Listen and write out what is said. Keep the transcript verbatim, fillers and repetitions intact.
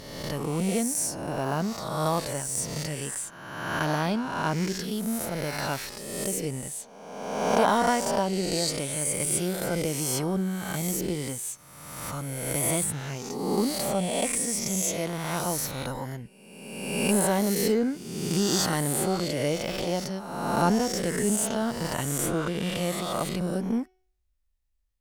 Babyloniens über Land nordwärts unterwegs, allein angetrieben von der Kraft des Windes. Die Arbeit Daniel Wehrstechers erzählt von der Vision eines Bildes, von Besessenheit und von existenziellen Herausforderungen. In seinem Film, wie ich meinem Vogel die Welt erklärte, wandert der Künstler mit einem Vogel im Käfig auf dem Rücken